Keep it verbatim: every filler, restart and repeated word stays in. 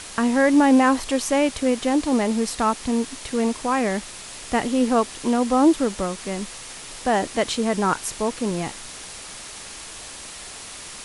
I heard my master say to a gentleman who stopped in to inquire that he hoped no bones were broken, but that she had not spoken yet.